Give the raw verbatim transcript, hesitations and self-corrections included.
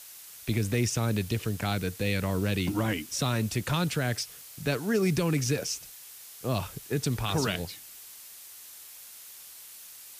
because they signed a different guy that they had already right. signed to contracts that really don't exist. Oh, it's impossible. Correct.